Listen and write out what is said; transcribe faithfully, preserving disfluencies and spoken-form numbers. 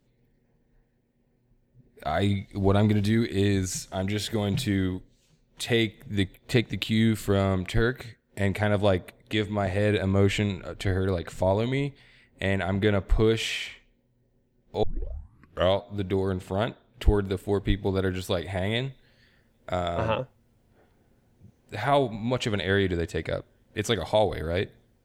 I what I'm going to do is I'm just going to take the take the cue from Turk and kind of like give my head a motion to her to like follow me, and I'm going to push out the door in front toward the four people that are just like hanging. Um, uh-huh. How much of an area do they take up? It's like a hallway, right?